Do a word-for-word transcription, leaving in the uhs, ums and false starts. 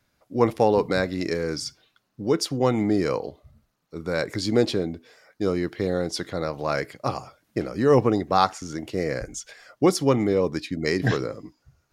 One follow-up, Maggie, is what's one meal that, because you mentioned, you know, your parents are kind of like, ah, oh, you know, you're opening boxes and cans. What's one meal that you made for them